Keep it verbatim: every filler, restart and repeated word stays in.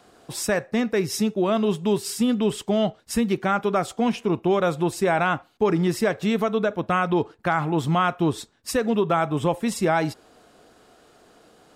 setenta e cinco anos do Sinduscom, Sindicato das Construtoras do Ceará, por iniciativa do deputado Carlos Matos. Segundo dados oficiais,